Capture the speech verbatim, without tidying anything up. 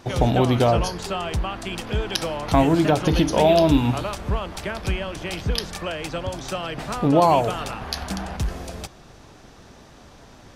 From Odegaard. Can Odegaard take it on? Wow.